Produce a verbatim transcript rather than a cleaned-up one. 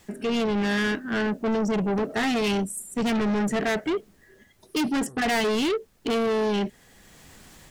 que vienen a, a conocer Bogotá es, se llama Monserrate, y pues para ir eh,